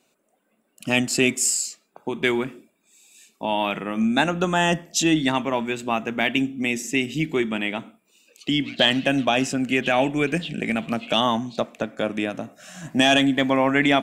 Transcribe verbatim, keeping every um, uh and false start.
Handshakes होते हुए। और मैन ऑफ द मैच यहाँ पर ऑब्वियस बात है बैटिंग में से ही कोई बनेगा। टी बेंटन बाईस रन किए थे, आउट हुए थे, लेकिन अपना काम तब तक कर दिया था। नया रैंकिंग टेबल ऑलरेडी